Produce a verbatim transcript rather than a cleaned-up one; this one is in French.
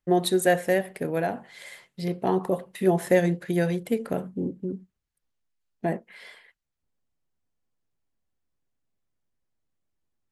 tellement de choses à faire que voilà, j'ai pas encore pu en faire une priorité, quoi. Mm, mm. Ouais.